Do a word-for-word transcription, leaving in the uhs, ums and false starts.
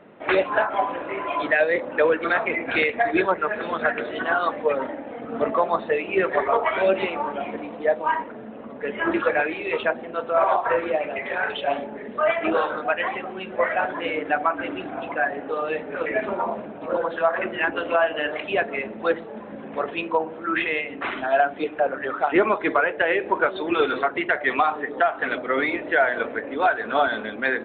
Fiesta, y la vez la última vez que, que estuvimos nos fuimos alucinados por, por cómo se vive, por la euforia y por la felicidad con, con que el público la vive, ya haciendo toda la previa de la fiesta. Ya, digo, me parece muy importante la parte mística de todo esto y, y cómo se va generando toda la energía que después por fin confluye en la gran fiesta de los riojanos. Digamos que para esta época sos uno de los artistas que más estás en la provincia, en los festivales, ¿no? En el mes de